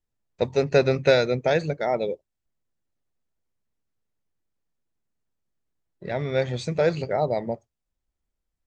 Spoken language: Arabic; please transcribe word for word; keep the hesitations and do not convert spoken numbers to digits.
طب ده انت ده انت ده انت عايز لك قعدة بقى. يا عم ماشي، بس انت عايز لك قعدة عامة.